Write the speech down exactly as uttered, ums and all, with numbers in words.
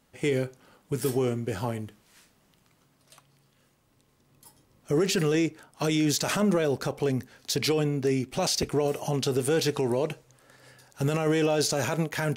here with the worm behind. Originally I used a handrail coupling to join the plastic rod onto the vertical rod, and then I realised I hadn't counted